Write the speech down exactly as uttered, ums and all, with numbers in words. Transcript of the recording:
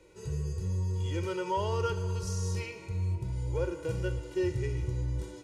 Io me ne moro così guardando a te